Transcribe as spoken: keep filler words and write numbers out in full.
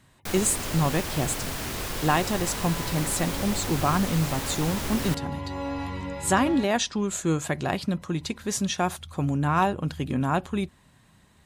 ist Norbert Kersting, Leiter des Kompetenzzentrums Urbane Innovation und Internet. Sein Lehrstuhl für vergleichende Politikwissenschaft, Kommunal- und Regionalpolitik